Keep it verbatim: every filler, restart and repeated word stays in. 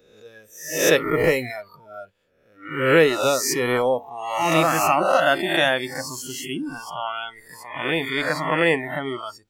pengar för Raiden Serie A. Och det intressanta där tycker jag är vilka som försvinner snarare än vilka som kommer in. Vilka som kommer in kan vi bara sitta